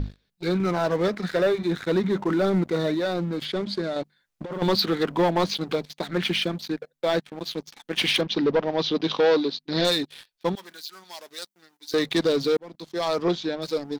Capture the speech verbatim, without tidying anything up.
لأن العربيات الخليجي الخليجي كلها متهيئة إن الشمس يعني بره مصر غير جوه مصر. أنت ما تستحملش الشمس، أنت قاعد في مصر ما تستحملش الشمس اللي بره مصر دي خالص نهائي. فهم بينزلوا لهم عربيات من- زي كده، زي برضه في ع- روسيا مثلا